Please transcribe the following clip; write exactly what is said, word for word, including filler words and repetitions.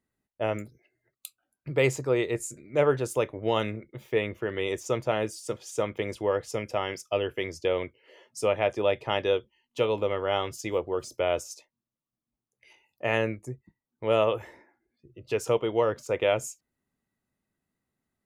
Um, basically, it's never just like one thing for me. It's sometimes some, some things work, sometimes other things don't. So I had to like kind of juggle them around, see what works best. And well, just hope it works, I guess.